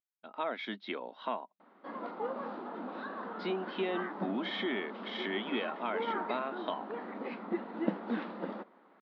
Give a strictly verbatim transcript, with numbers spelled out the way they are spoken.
二十九号。今天不是十月二十八号。